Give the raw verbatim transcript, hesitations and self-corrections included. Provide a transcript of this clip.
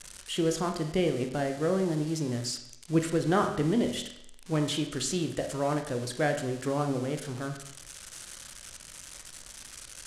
She was haunted daily by a growing uneasiness, which was not diminished when she perceived that Veronica was gradually drawing away from her.